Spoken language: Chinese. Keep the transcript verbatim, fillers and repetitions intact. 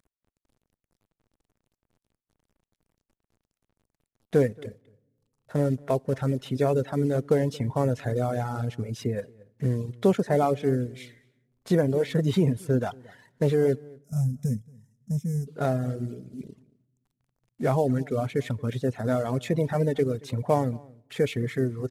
对对，他们包括他们提交的他们的个人情况的材料呀，什么一些，嗯，多数材料是基本都是涉及隐私的，但是，嗯，对，但是，嗯，然后我们主要是审核这些材料，然后确定他们的这个情况确实是如